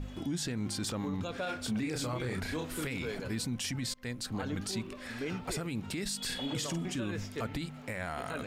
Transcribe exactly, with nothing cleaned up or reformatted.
udsendelse, som, som ligger så op af et fag. Det er sådan typisk dansk matematik. Og så har vi en gæst i studiet, og det er